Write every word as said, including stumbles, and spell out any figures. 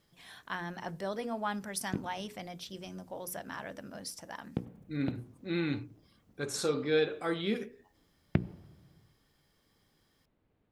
um, of building a one percent life and achieving the goals that matter the most to them. Mm, mm, that's so good. Are you...